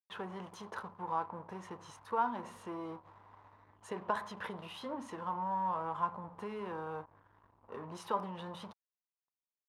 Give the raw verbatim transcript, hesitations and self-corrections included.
choisi le titre pour raconter cette histoire et c'est, c'est le parti pris du film, c'est vraiment euh, raconter euh, l'histoire d'une jeune fille